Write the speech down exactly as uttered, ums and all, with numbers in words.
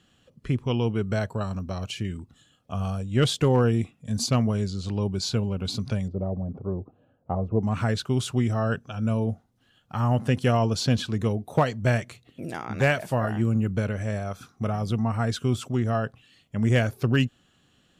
people a little bit background about you. Uh, your story in some ways is a little bit similar to some things that I went through. I was with my high school sweetheart. I know, I don't think y'all essentially go quite back no, that, that far, far, you and your better half, but I was with my high school sweetheart and we had three